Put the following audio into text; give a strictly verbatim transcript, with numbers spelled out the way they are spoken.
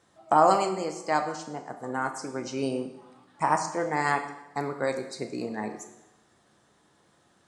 Following the establishment of the Nazi regime, Pasternak emigrated to the United States.